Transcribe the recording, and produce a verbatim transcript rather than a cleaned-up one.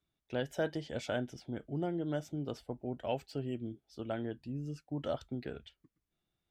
Gleichzeitig erscheint es mir unangemessen, das Verbot aufzuheben, solange dieses Gutachten gilt.